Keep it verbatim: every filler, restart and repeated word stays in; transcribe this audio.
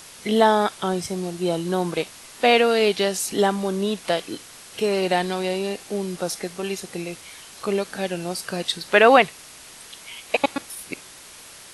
la, ay, se me olvida el nombre, pero ella es la monita que era novia de un basquetbolista que le colocaron los cachos, pero bueno.